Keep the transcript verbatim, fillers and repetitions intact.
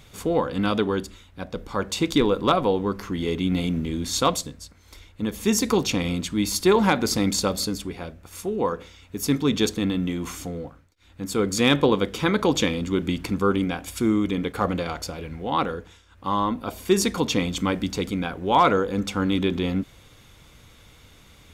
for. In other words, at the particulate level, we're creating a new substance. In a physical change, we still have the same substance we had before. It's simply just in a new form. And so, example of a chemical change would be converting that food into carbon dioxide and water. Um, a physical change might be taking that water and turning it in